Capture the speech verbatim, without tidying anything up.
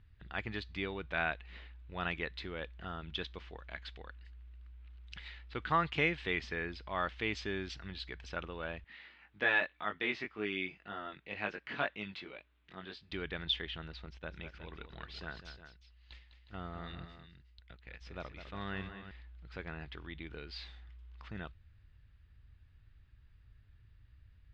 I can just deal with that when I get to it um, just before export. So concave faces are faces, let me just get this out of the way, that are basically, um, it has a cut into it. I'll just do a demonstration on this one so that makes a little bit more sense. Um, okay, so that'll be fine. Looks like I'm going to have to redo those, clean up